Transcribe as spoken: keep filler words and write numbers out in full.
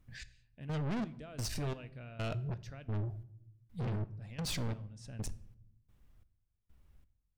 And it really does feel like a, a treadmill, you know, the hamster wheel in a sense.